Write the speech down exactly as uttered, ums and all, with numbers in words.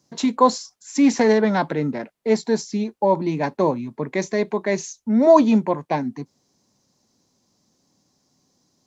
chicos, sí se deben aprender. Esto es sí obligatorio, porque esta época es muy importante.